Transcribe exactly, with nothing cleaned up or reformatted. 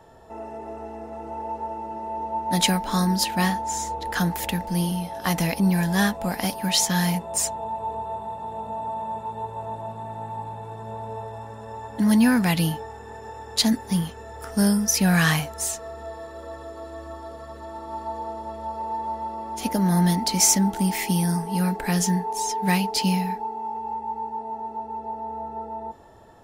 Let your palms rest comfortably either in your lap or at your sides. And when you're ready, gently close your eyes. Take a moment to simply feel your presence right here